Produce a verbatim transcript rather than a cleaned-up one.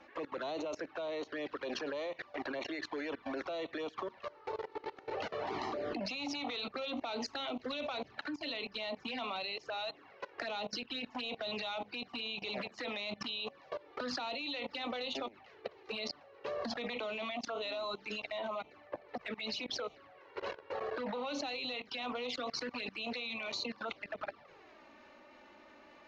तो बनाया जा सकता है, इसमें पोटेंशियल है, इंटरनेशनल एक्सपोजर मिलता है प्लेयर्स को? जी जी बिल्कुल, पाकिस्तान पूरे पाकिस्तान से लड़कियां थी हमारे साथ, कराची की थी, पंजाब की थी, गिलगित से मैं थी, तो सारी लड़कियां बड़े शौक उस पर भी टूर्नामेंट्स वगैरह होती हैं, हमारे चैम्पियनशिप्स होती हैं, तो बहुत सारी लड़कियां बड़े शौक से खेलती हैं यूनिवर्सिटी वगैरह।